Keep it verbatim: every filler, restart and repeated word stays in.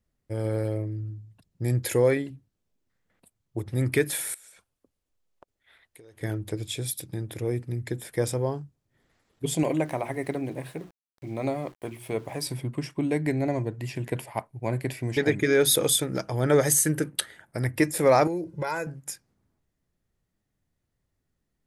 أم، اتنين تراي واتنين كتف. كده كام؟ تلاتة تشيست، اتنين تراي، اتنين كتف، كده سبعة. بص انا اقول لك على حاجه كده من الاخر، ان انا الف... بحس في البوش بول ليج ان انا ما بديش الكتف حقه، وانا كتفي مش كده عالي. كده يس اصلا، لا هو انا بحس انت، انا الكتف بلعبه بعد